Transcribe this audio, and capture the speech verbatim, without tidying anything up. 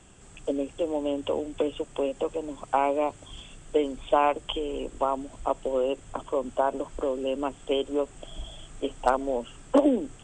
en este momento un presupuesto que nos haga pensar que vamos a poder afrontar los problemas serios que estamos